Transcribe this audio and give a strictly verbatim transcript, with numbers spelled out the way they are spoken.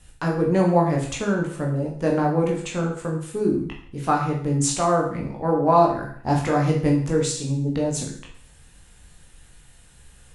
I would no more have turned from it than I would have turned from food if I had been starving, or water after I had been thirsty in the desert.